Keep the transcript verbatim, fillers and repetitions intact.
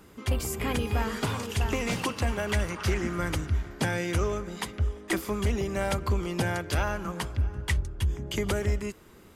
Nilikutana naye Kilimani, Nairobi elfu mbili na kumi na tano. Kibaridi